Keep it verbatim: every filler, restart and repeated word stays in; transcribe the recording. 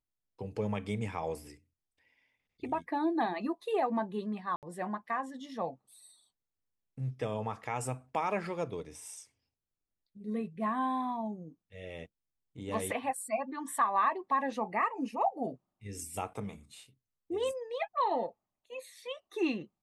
compõe uma game house. Que E bacana. E o que é uma game house? É uma casa de jogos. então é uma casa para jogadores. Legal. É, e Você aí, recebe um salário para jogar um jogo? exatamente. Ex- Menino, que chique.